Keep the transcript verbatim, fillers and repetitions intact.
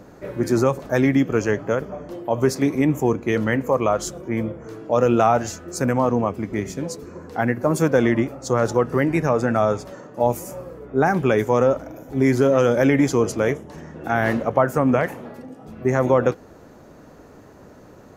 which is of L E D projector, obviously in four K, meant for large screen or a large cinema room applications. And it comes with L E D, so has got twenty thousand hours of lamp life or a laser uh, L E D source life. And apart from that, they have got a